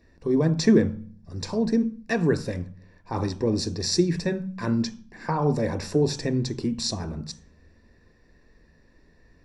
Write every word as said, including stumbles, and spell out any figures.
So he went to him and told him everything, how his brothers had deceived him and how they had forced him to keep silent.